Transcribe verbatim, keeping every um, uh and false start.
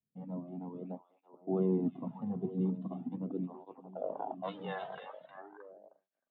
هنا وهنا وهنا، وتروح هنا بالليل تروح هنا بالنهار. هي